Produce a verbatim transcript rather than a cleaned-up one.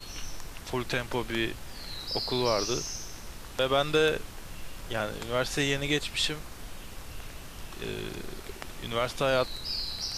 full tempo bir okul vardı. Ve ben de yani üniversiteye yeni geçmişim. Ee, üniversite hayat